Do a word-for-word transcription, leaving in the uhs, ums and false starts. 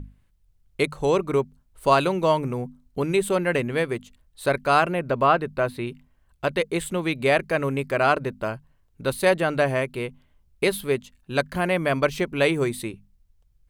ਇੱਕ ਹੋਰ group, Falun Gong ਨੂੰ ਉੱਨੀ ਸੌ ਨੜੀਨਵੇਂ ਵਿੱਚ ਸਰਕਾਰ ਨੇ ਦਬਾ ਦਿੱਤਾ ਸੀ ਅਤੇ ਇਸ ਨੂੰ ਵੀ ਗ਼ੈਰ ਕਾਨੂੰਨੀ ਕਰਾਰ ਦਿੱਤਾ, ਦੱਸਿਆ ਜਾਂਦਾ ਹੈ ਕਿ ਇਸ ਵਿੱਚ ਲੱਖਾਂ ਨੇ ਮੈਂਬਰਸ਼ਿਪ ਲਈ ਹੋਈ ਸੀ।